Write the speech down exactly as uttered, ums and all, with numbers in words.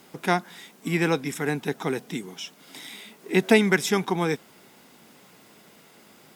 y de los diferentes colectivos. Esta inversión, como decía,